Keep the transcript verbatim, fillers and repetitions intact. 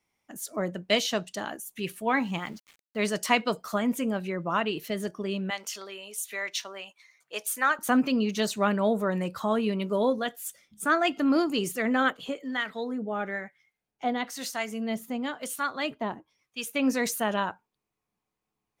or the bishop does beforehand. There's a type of cleansing of your body, physically, mentally, spiritually. It's not something you just run over and they call you and you go, oh, let's, it's not like the movies. They're not hitting that holy water and exercising this thing out. It's not like that. These things are set up.